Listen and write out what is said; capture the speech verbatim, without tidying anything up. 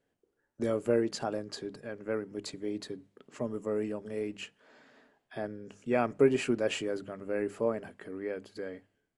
They are very talented and very motivated from a very young age. And yeah, I'm pretty sure that she has gone very far in her career today.